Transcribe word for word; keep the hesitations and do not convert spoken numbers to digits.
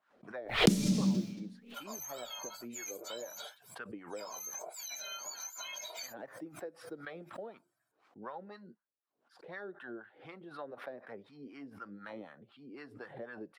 that he believes he has to be the best to be relevant. And I think that's the main point. Roman's character hinges on the fact that he is the man. He is the head of the